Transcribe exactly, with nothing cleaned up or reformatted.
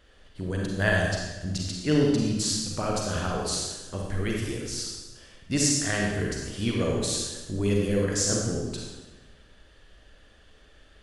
He went mad and did ill deeds about the house of Peirithous. This angered the heroes who were there assembled.